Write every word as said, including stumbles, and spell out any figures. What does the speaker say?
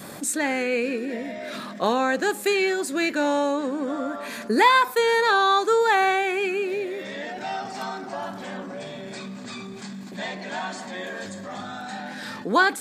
sleigh, o'er the fields we go, laughing all the way. Hear bells on bobtail ring, making our spirits bright. What